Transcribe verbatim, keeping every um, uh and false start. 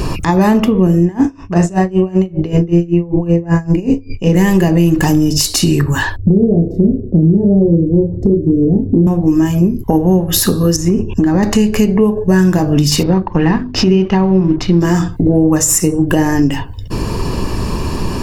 abantu bonna bazaalibwa n'eddembe ery'obwebange era nga benkanya ekitiibwa. Bwe batyo bonna baweebwa okutegeera n'obumanyi oba obusobozi nga bateekeddwa okuba nga buli kye bakola kireetawo omutima gw'obwa Ssebuganda.